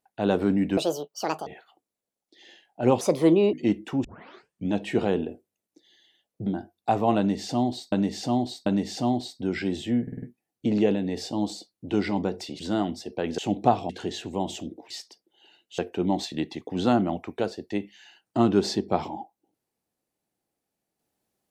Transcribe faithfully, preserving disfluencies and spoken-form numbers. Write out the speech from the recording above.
à la venue de Jésus sur la terre. Alors cette venue est tout naturel. Avant la naissance, la naissance, la naissance de Jésus, il y a la naissance de Jean-Baptiste. On ne sait pas exactement. Son parent, très souvent son cousin. Exactement s'il était cousin, mais en tout cas c'était un de ses parents.